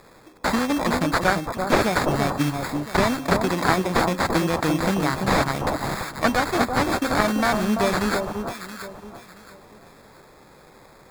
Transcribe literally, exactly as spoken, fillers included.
Türen und Fenster geschlossen halten, während sie den Eingang schützt in der dunklen Jahreszeit. Und das ist alles mit einem Mann, der sich